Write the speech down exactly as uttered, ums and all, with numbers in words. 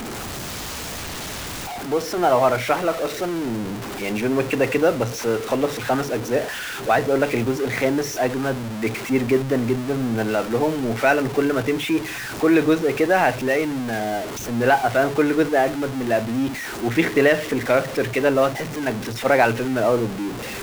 بص انا لو هرشح لك اصلا يعني جون ويك كده كده، بس تخلص الخمس اجزاء. وعايز اقول لك الجزء الخامس اجمد بكتير جدا جدا من اللي قبلهم، وفعلا كل ما تمشي كل جزء كده هتلاقي ان ان لا فاهم كل جزء اجمد من اللي قبليه، وفي اختلاف في الكاركتر كده اللي هو تحس انك بتتفرج على الفيلم من اول وجديد.